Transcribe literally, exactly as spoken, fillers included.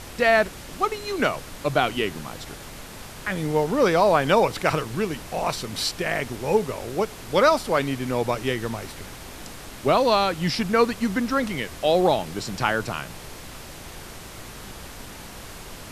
Dad, what do you know about Jägermeister? I mean, well, really, all I know is it's got a really awesome stag logo. What what else do I need to know about Jägermeister? Well, uh, you should know that you've been drinking it all wrong this entire time.